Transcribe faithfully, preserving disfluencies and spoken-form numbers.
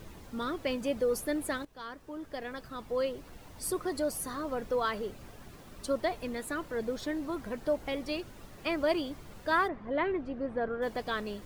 मां पंहिंजे दोस्तनि सां कारपूल करण खां पोइ सुख जो साह वरितो आहे, छो त इन सां प्रदूषण बि घटि थो फैलिजे ऐं वरी कार हलाइण जी बि ज़रूरत कान्हे।